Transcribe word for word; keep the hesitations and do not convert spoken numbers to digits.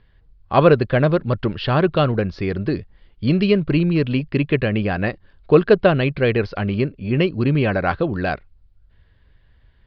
அவரது கணவர் மற்றும் ஷாருக்கானுடன் சேர்ந்து இந்தியன் பிரீமியர் லீக் கிரிக்கெட் அணியான கொல்கத்தா நைட் ரைடர்ஸ் அணியின் இணை உரிமையாளராக உள்ளார்.